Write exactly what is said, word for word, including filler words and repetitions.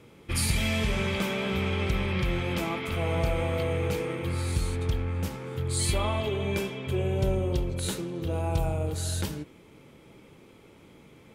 Solid built to last.